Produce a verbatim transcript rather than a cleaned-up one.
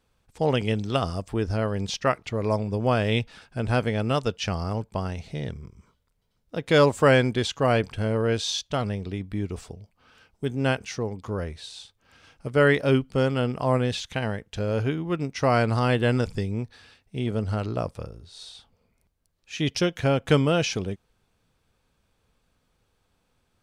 falling in love with her instructor along the way and having another child by him. A girlfriend described her as stunningly beautiful, with natural grace, a very open and honest character who wouldn't try and hide anything, even her lovers. She took her commercially